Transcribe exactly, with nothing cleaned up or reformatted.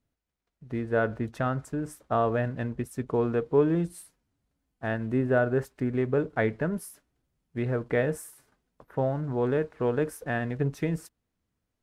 These are the chances uh, when N P C call the police, and these are the stealable items. We have cash, phone, wallet, Rolex, and you can change